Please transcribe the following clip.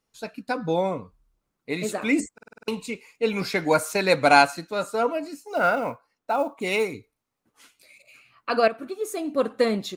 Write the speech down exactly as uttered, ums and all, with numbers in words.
isso aqui tá bom. Ele Exato. explicitamente, ele não chegou a celebrar a situação, mas disse, não, tá ok. Agora, por que isso é importante